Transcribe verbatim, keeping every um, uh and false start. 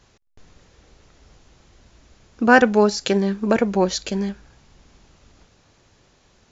барбоскины барбоскины